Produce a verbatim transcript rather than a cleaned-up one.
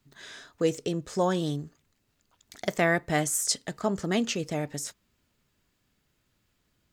with employing a therapist, a complementary therapist